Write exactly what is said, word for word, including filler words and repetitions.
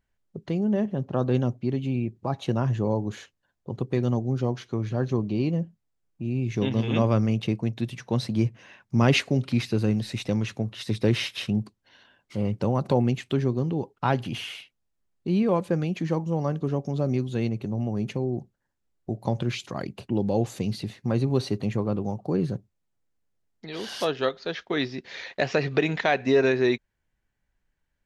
Eu tenho, né, entrado aí na pira de platinar jogos. Então tô pegando alguns jogos que eu já joguei, né? E jogando Uhum. novamente aí com o intuito de conseguir mais conquistas aí no sistema de conquistas da Steam. É, então atualmente eu tô jogando Hades. E, obviamente, os jogos online que eu jogo com os amigos aí, né? Que normalmente é o, o Counter-Strike, Global Offensive. Mas e você, tem jogado alguma coisa? Eu só jogo essas coisinhas, essas brincadeiras aí